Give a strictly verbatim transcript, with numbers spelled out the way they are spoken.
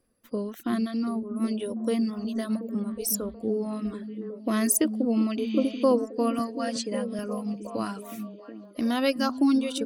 Ffe obufaanana obulungi okwenuuniramu ku mubisi oguwooma. Wansi ku bumuli kuliko obukoola obwa kiragala omukwafu. Emabega ku njuki